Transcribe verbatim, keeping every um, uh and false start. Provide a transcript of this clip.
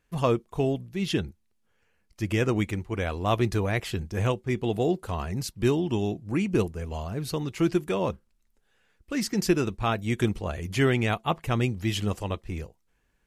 hope called Vision. Together we can put our love into action to help people of all kinds build or rebuild their lives on the truth of God. Please consider the part you can play during our upcoming Vision-a-thon appeal.